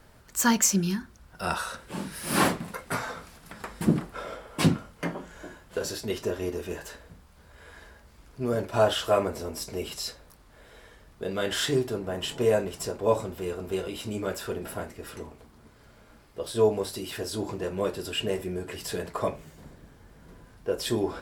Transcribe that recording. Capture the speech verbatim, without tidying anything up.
Zeig sie mir. Ach. Das ist nicht der Rede wert. Nur ein paar Schrammen, sonst nichts. Wenn mein Schild und mein Speer nicht zerbrochen wären, wäre ich niemals vor dem Feind geflohen. Doch so musste ich versuchen, der Meute so schnell wie möglich zu entkommen. Dazu